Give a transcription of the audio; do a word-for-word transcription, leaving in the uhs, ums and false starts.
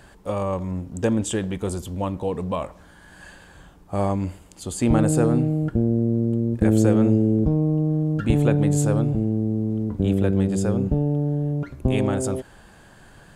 um, demonstrate because it's one chord a bar. Um, so C minor seven, F seven, B flat major seven, E flat major seven, A minor seven.